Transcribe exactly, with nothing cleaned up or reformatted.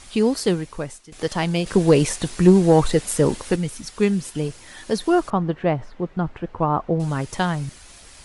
He also requested that I make a waist of blue-watered silk for Missus Grimsley, as work on the dress would not require all my time.